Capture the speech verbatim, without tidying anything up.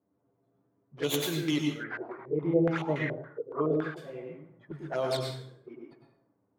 Justin Bieber, Canadian singer, the earliest name two thousand eight.